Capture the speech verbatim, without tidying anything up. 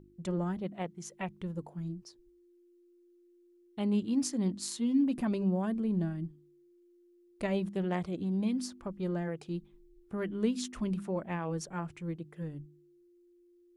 delighted at this act of the Queen's, and the incident soon becoming widely known, gave the latter immense popularity for at least twenty-four hours after it occurred.